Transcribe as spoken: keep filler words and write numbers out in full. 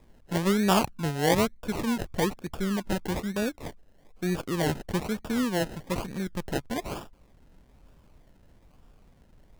May not the water cushions placed between the partition boards? These elasticity will sufficiently protect us?